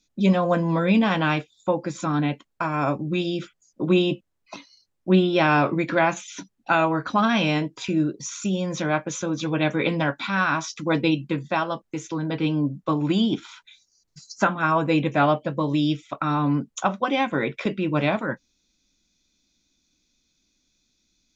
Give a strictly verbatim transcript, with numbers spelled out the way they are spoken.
you know, when Marina and I focus on it, uh, we we we uh, regress our client to scenes or episodes or whatever in their past where they develop this limiting belief. Somehow they developed a belief um, of whatever. It could be whatever.